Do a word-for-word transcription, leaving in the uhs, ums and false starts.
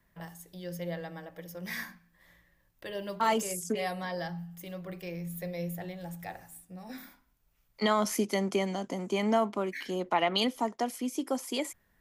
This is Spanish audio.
y yo sería la mala persona. Pero no Ay, porque sí. sea mala, sino porque se me salen las caras, ¿no? No, sí te entiendo, te entiendo porque para mí el factor físico sí es